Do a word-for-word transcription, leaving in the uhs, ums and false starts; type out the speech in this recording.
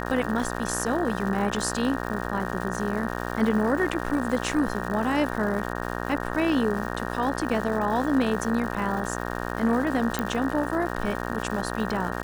"But it must be so, your Majesty," replied the vizier, "and in order to prove the truth of what I have heard, I pray you to call together all the maids in your palace and order them to jump over a pit which must be dug.